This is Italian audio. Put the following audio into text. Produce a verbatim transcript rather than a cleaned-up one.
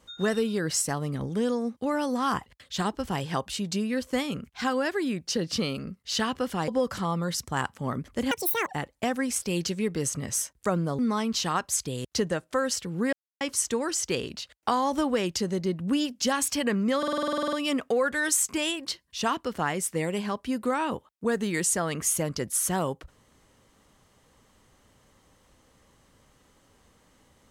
Whether you're selling a little or a lot, Shopify helps you do your thing, however you cha-ching. Shopify, global commerce platform that helps you sell at every stage of your business. From the online shop stage to the first real-life store stage, all the way to the did we just hit a million orders stage. Shopify's there to help you grow. Whether you're selling scented soap